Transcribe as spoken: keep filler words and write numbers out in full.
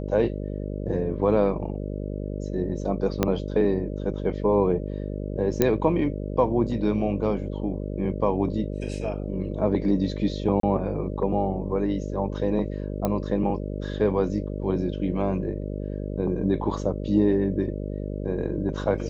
taille. Et voilà, c'est c'est un personnage très, très, très fort. Et, et c'est comme une parodie de manga, je trouve. Une parodie C'est ça. hum, avec les discussions, euh, comment voilà, il s'est entraîné, un entraînement très basique pour les êtres humains, des, euh, des courses à pied, des, euh, des tractions